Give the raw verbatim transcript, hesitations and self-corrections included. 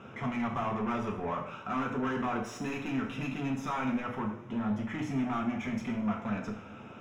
coming up out of the reservoir. I don't have to worry about it snaking or kinking inside and therefore you know, decreasing the amount of nutrients getting to my plants.